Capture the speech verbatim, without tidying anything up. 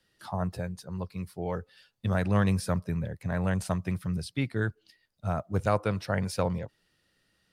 content I'm looking for. Am I learning something there? Can I learn something from the speaker uh, without them trying to sell me a